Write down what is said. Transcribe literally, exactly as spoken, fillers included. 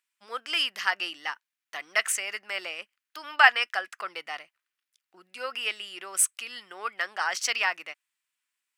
ಮೊದ್ಲು ಇದ್ದ ಹಾಗೆ ಇಲ್ಲ. ತಂಡಕ್ ಸೇರಿದ್ಮೇಲೆ ತುಂಬಾನೇ ಕಲ್ತ್ಕೊಂಡಿದ್ದಾರೆ. ಉದ್ಯೋಗಿಯಲ್ಲಿ ಇರೋ ಸ್ಕಿಲ್ ನೋಡ್ ನಂಗ್ ಆಶ್ಚರ್ಯ ಆಗಿದೆ.